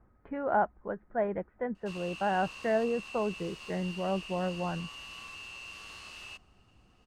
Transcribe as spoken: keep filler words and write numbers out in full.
Two Up was played extensively by Australia's soldiers during World War One.